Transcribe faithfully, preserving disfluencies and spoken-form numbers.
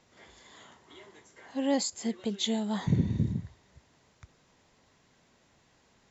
recipe java